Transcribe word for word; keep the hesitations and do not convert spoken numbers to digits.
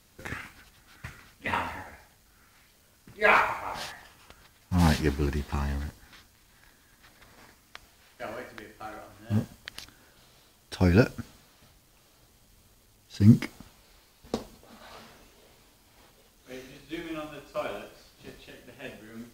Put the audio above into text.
Alright, you bloody pirate. Can't wait to be a pirate on there. Toilet. Sink. Wait, just zoom in on the toilets, check, check the headroom.